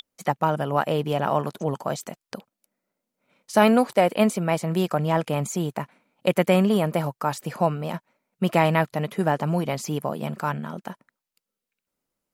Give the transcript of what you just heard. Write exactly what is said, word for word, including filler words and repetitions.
Sitä palvelua ei vielä ollut ulkoistettu. Sain nuhteet ensimmäisen viikon jälkeen siitä, että tein liian tehokkaasti hommia, mikä ei näyttänyt hyvältä muiden siivoojien kannalta.